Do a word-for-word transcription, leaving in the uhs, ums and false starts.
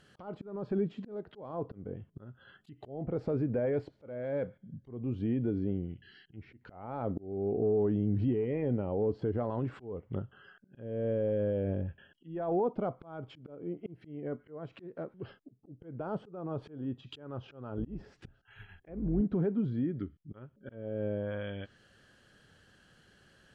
parte da nossa elite intelectual também, né, que compra essas ideias pré-produzidas em, em Chicago, ou, ou em Viena, ou seja lá onde for, né. É, e a outra parte, da, enfim, eu acho que o pedaço da nossa elite que é nacionalista é muito reduzido, né. É,